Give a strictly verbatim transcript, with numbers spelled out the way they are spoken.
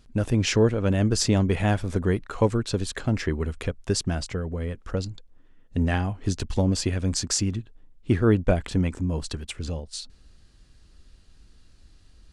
Nothing short of an embassy on behalf of the great coverts of his country would have kept this master away at present, and now, his diplomacy having succeeded, he hurried back to make the most of its results.